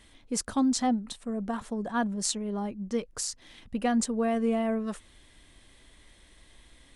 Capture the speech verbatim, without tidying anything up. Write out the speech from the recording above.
His contempt for a baffled adversary like Dix began to wear the air of a